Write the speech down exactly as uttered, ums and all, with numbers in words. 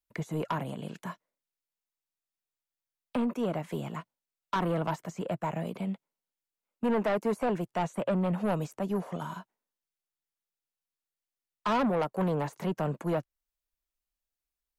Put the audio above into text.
kysyi Arielilta. En tiedä vielä, Ariel vastasi epäröiden. Minun täytyy selvittää se ennen huomista juhlaa. Aamulla kuningas Triton pujotti